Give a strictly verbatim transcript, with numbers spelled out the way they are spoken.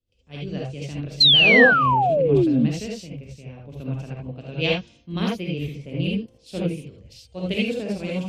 ayudas ya se han presentado en los últimos tres meses en que se ha puesto en marcha la convocatoria, más de diecisiete mil solicitudes. Contenidos que desarrollamos